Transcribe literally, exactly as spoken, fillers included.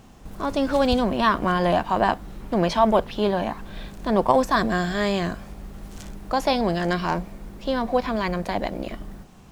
เอาจริงคือวันนี้หนูไม่อยากมาเลยอะเพราะแบบหนูไม่ชอบบทพี่เลยอะแต่หนูก็อุตส่าห์มาให้อะก็เซ็งเหมือนกันนะคะพี่มาพูดทำลายน้ำใจแบบเนี้ย